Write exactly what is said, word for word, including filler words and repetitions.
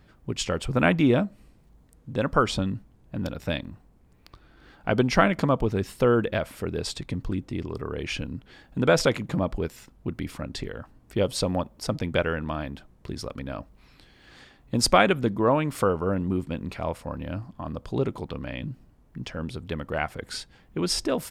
which starts with an idea, then a person, and then a thing. I've been trying to come up with a third F for this to complete the alliteration, and the best I could come up with would be frontier. If you have somewhat, something better in mind, please let me know. In spite of the growing fervor and movement in California on the political domain, in terms of demographics, it was still